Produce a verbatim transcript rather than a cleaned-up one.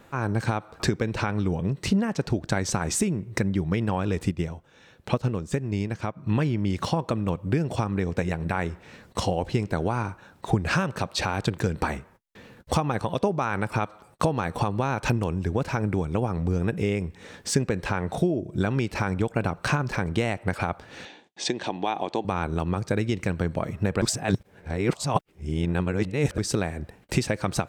อ่านนะครับถือเป็นทางหลวงที่น่าจะถูกใจสายซิ่งกันอยู่ไม่น้อยเลยทีเดียวเพราะถนนเส้นนี้นะครับไม่มีข้อกำหนดเรื่องความเร็วแต่อย่างใดขอเพียงแต่ว่าคุณห้ามขับช้าจนเกินไปความหมายของออโตบานนะครับก็หมายความว่าถนนหรือว่าทางด่วนระหว่างเมืองนั่นเองซึ่งเป็นทางคู่แล้วมีทางยกระดับข้ามทางแยกนะครับซึ่งคำว่าออโตบานเรามักจะได้ยินกันบ่อยๆในประเทศไทยสวิตเซอร์แลนด์ที่ใช้คำศัพท์